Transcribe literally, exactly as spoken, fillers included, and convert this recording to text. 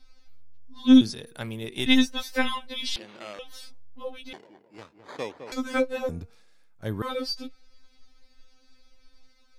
lose it. I mean, it, it is the foundation of what we do. Yeah, so, and I realized